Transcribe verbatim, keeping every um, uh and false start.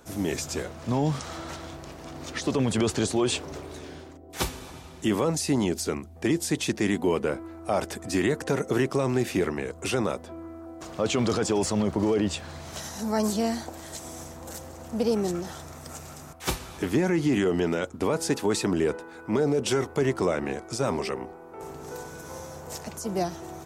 вместе. Ну, что там у тебя стряслось? Иван Синицын, тридцать четыре года, арт-директор в рекламной фирме, женат. О чем ты хотела со мной поговорить? Вань, я беременна. Вера Еремина, двадцать восемь лет, менеджер по рекламе, замужем. От тебя.